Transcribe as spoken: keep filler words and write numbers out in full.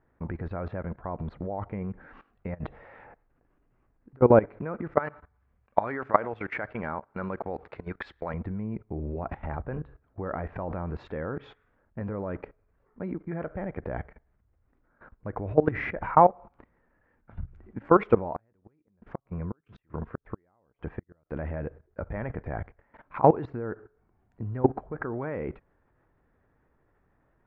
because I was having problems walking, and they're like, no, you're fine. All your vitals are checking out. And I'm like, well, can you explain to me what happened where I fell down the stairs? And they're like, well, you, you had a panic attack. I'm like, well, holy shit, how? First of all, I had to wait in the fucking emergency room for three hours to figure out that I had a panic attack. How is there no quicker way